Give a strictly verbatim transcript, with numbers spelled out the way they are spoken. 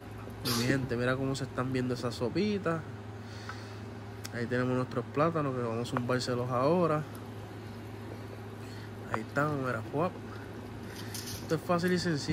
Y mi gente, mira cómo se están viendo esas sopitas. Ahí tenemos nuestros plátanos que vamos a zumbárselos ahora. Ahí están, mira, guap. Esto es fácil y sencillo.